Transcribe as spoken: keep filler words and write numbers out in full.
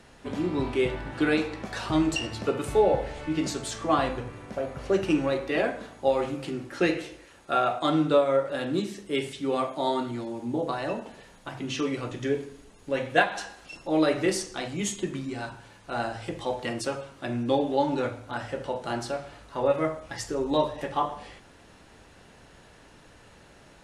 You will get great content. But before, you can subscribe by clicking right there, or you can click uh, underneath if you are on your mobile. I can show you how to do it like that or like this. I used to be a, a hip-hop dancer. I'm no longer a hip-hop dancer. However, I still love hip-hop.